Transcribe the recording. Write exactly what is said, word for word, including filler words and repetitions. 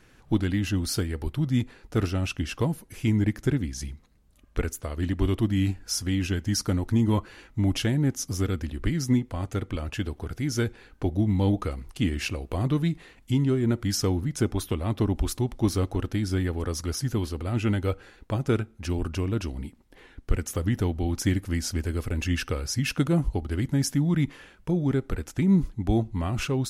Udeležil se je bo tudi tržaški škof Henrik Trevezi. Predstavili bodo tudi sveže tiskano knjigo Mučenec zaradi ljubezni pater Placido Cortese Pogum molka, ki je izšla v Padovi in jo je napisal vicepostulator v postopku za Cortesejevo razglasitev za blaženega pater Giorgio Lagioni. Predstavitev bo v cerkvi svetega Frančiška Asiškega ob devetnajsti uri, pol ure predtem bo maša v